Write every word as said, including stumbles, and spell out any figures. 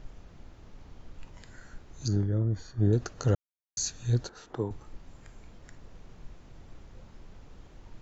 зеленый свет красный свет стоп